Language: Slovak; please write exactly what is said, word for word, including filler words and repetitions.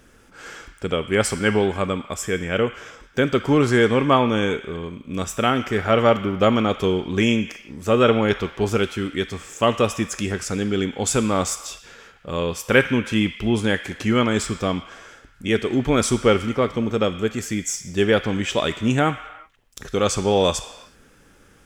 Teda ja som nebol, hádam, asi ani Jaro. Tento kurz je normálne na stránke Harvardu, dáme na to link, zadarmo je to k pozretiu, je to fantastických, ak sa nemýlim, osemnásť stretnutí plus nejaké kjú end ej sú tam. Je to úplne super, vnikla k tomu teda v dvetisícdeväť vyšla aj kniha, ktorá sa volala